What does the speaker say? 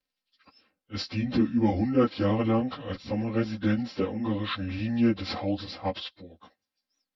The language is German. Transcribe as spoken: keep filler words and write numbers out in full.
Es diente über hundert Jahre lang als Sommerresidenz der ungarischen Linie des Hauses Habsburg.